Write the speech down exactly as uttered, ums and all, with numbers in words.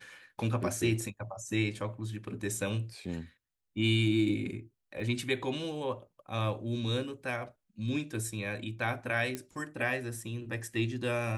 com capacete, sem capacete, óculos de proteção. Sim. E a gente vê como ah, o humano tá muito assim, ah, e tá atrás, por trás, assim, backstage